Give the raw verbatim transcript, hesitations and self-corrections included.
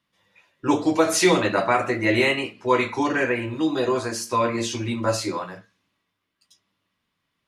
L'occupazione da parte di alieni può ricorrere in numerose storie sull'invasione.